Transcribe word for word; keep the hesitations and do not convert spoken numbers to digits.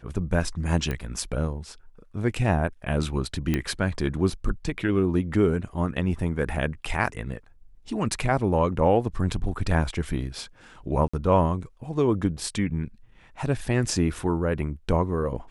of the best magic and spells. The cat, as was to be expected, was particularly good on anything that had cat in it. He once catalogued all the principal catastrophes, while the dog, although a good student, had a fancy for writing doggerel.